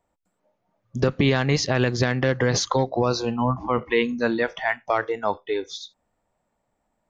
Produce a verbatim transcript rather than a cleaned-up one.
The pianist Alexander Dreskowk was renowned for playing the left hand part in octaves.